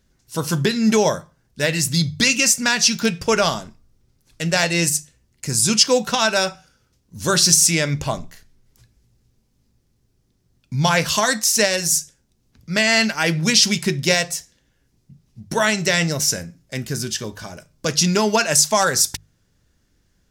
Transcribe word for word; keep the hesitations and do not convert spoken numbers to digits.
for Forbidden Door. That is the biggest match you could put on. And that is Kazuchika Okada versus C M Punk. My heart says, man, I wish we could get Bryan Danielson and Kazuchika Okada. But you know what? As far as